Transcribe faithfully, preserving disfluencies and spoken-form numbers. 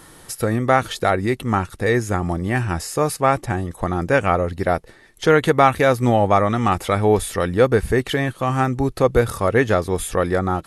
تا این بخش در یک مقطع زمانی حساس و تعیین کننده قرار گیرد، چرا که برخی از نوآوران مطرح استرالیا به فکر این خواهند بود تا به خارج از استرالیا نقل